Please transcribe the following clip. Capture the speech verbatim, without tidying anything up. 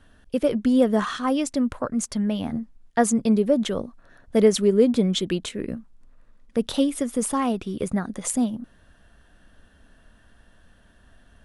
If it be of the highest importance to man, as an individual, that his religion should be true, the case of society is not the same.